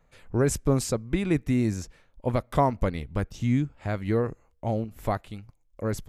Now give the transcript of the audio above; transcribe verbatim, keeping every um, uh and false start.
responsibilities of a company, but you have your own fucking responsibility.